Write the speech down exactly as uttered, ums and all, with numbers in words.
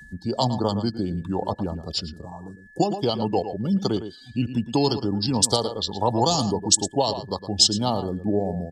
ha un grande tempio a pianta centrale. Qualche anno dopo, mentre il pittore perugino sta lavorando a questo quadro da consegnare al Duomo